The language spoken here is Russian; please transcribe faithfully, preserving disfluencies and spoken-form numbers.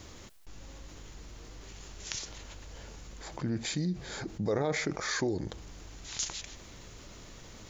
включи барашек шон